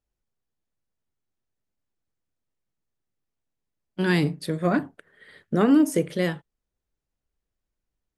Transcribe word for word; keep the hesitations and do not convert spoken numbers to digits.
Ouais, tu vois? Non, non, c'est clair.